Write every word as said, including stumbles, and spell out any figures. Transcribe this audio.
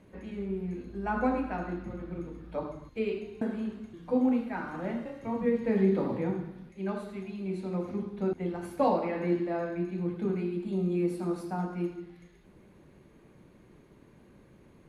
la qualità del proprio prodotto e di comunicare proprio il territorio. I nostri vini sono frutto della storia della viticoltura, dei vitigni che sono stati